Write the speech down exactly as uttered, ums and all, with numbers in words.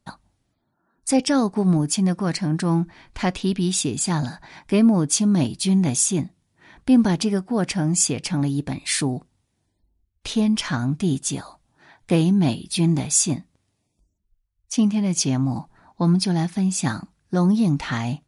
在照顾母亲的过程中，他提笔写下了给母亲美君的信，并把这个过程写成了一本书。天长地久，给美君的信。今天的节目，我们就来分享龙应台